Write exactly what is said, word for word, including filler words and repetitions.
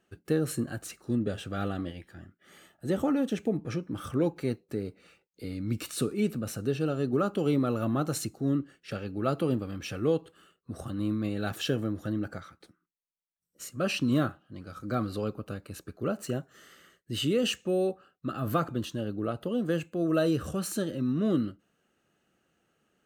יותר שנאת סיכון בהשוואה לאמריקאים. אז יכול להיות שיש פה פשוט מחלוקת אה, אה, מקצועית בשדה של הרגולטורים על רמת הסיכון שהרגולטורים והממשלות מוכנים אה, לאפשר ומוכנים לקחת. סיבה שנייה, אני גם זורק אותה כספקולציה, זה שיש פה מאבק בין שני רגולטורים ויש פה אולי חוסר אמון